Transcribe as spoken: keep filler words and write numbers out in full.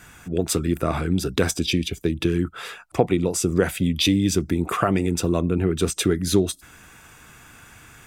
want to leave their homes, are destitute if they do. Probably lots of refugees have been cramming into London who are just too exhausted.